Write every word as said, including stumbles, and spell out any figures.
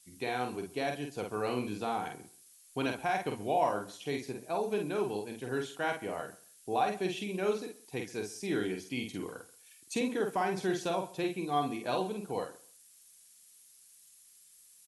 down with gadgets of her own design. When a pack of wargs chase an elven noble into her scrapyard, life as she knows it takes a serious detour. Tinker finds herself taking on the elven court.